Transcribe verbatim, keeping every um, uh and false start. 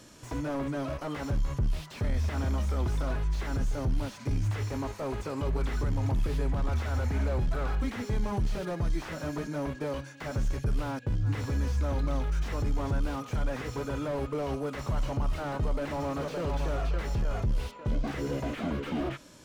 No, no, a lot of trash shining on so-so, shining so much, these taking my photo, lower the brim on my fitted while I try to be low, bro. We getting more cheddar while you shutting with no dough. Gotta skip the line, moving in slow-mo. Shorty wildin' out, try to hit with a low blow, with a clock on my thigh, rubbing all on a choke.